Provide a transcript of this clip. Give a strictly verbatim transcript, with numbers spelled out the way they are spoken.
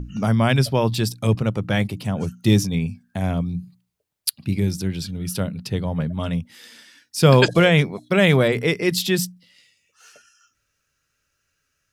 I might as well just open up a bank account with Disney um, because they're just going to be starting to take all my money. So, but anyway, but anyway, it, it's just